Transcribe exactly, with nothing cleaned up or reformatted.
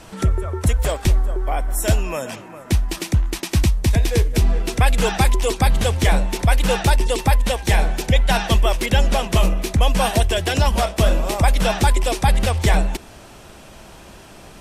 TikTok, Batman. Back it up, back it up, back it up, gal. Back it up, back it up, back it up, gal. Make that bumper, be dang bum bum. Bumper hotter than a hot bun. Back it up, back it up, back it up, gal.